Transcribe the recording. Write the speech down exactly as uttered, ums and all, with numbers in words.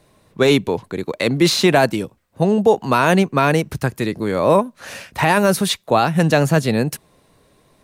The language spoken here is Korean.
웨이보 그리고 엠비씨 라디오 홍보 많이 많이 부탁드리고요. 다양한 소식과 현장 사진은